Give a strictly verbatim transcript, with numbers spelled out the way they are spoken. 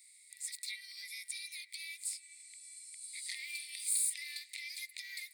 Завтра будет день опять, а весна прилетает.